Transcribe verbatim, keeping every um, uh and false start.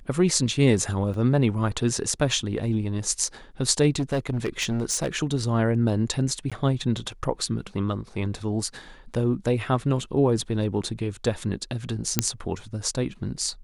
Of recent years, however, many writers, especially alienists, have stated their conviction that sexual desire in men tends to be heightened at approximately monthly intervals, though they have not always been able to give definite evidence in support of their statements.